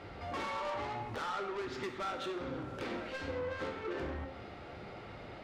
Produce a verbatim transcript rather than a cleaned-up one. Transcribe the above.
Dal whisky facile